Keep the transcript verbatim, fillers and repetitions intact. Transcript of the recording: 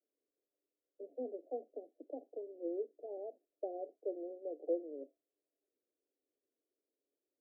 Ils sont de façon superposée, quatre, cinq communes à Grenoble.